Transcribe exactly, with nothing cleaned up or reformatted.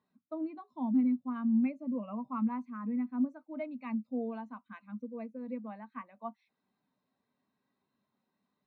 ตรงนี้ต้องขออภัยในความไม่สะดวกแล้วก็ความล่าช้าด้วยนะคะ เมื่อสักครู่ได้มีการโทรศัพท์หาทางซูเปอร์ไวเซอร์เรียบร้อยแล้วค่ะ แล้วก็